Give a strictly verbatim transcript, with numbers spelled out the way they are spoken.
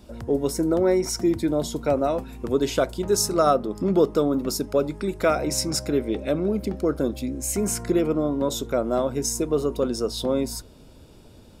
ou você não é inscrito em nosso canal, eu vou deixar aqui desse lado um botão onde você pode clicar e se inscrever. É muito importante, se inscreva no nosso canal, receba as atualizações.